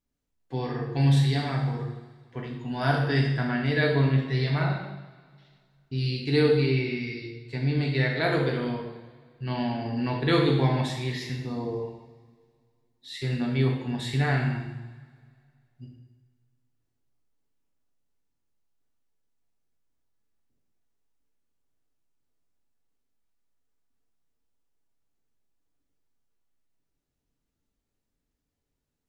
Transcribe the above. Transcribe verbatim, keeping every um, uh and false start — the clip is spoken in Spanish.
por, ¿cómo se llama? Por, por incomodarte de esta manera con esta llamada. Y creo que, que a mí me queda claro, pero no, no creo que podamos seguir siendo, siendo amigos como si nada. ¿No?